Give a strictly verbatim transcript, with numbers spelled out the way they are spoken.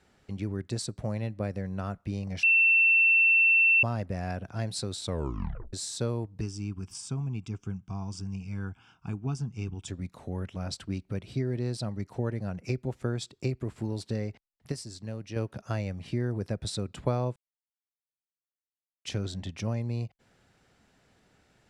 and you were disappointed by there not being a sh My bad, I'm so sorry. I was so busy with so many different balls in the air, I wasn't able to record last week, but here it is. I'm recording on April first, April Fool's Day. This is no joke. I am here with episode twelve. Chosen to join me.